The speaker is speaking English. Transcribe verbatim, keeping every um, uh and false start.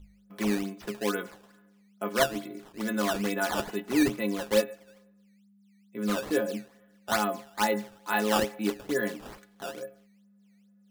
being supportive of refugees, even though I may not actually do anything with it, even though I should. Um, I I like the appearance of it.